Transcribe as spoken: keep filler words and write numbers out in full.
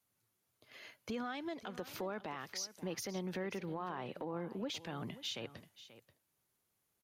The alignment of the four backs makes an inverted Y or wishbone shape.